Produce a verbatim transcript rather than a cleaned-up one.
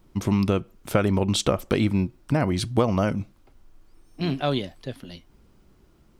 from the fairly modern stuff, but even now he's well known. Mm, oh yeah, definitely.